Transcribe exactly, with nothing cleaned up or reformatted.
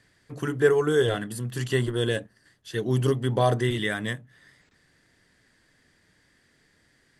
kulüpleri oluyor yani. Bizim Türkiye gibi öyle şey uyduruk bir bar değil yani.